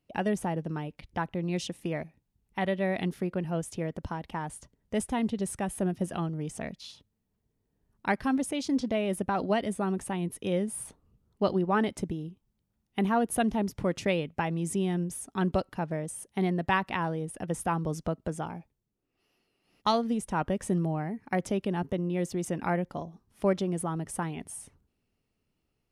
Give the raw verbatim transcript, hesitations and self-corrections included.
The other side of the mic, Doctor Nir Shafir, editor and frequent host here at the podcast, this time to discuss some of his own research. Our conversation today is about what Islamic science is, what we want it to be, and how it's sometimes portrayed by museums, on book covers, and in the back alleys of Istanbul's book bazaar. All of these topics and more are taken up in Nir's recent article, Forging Islamic Science.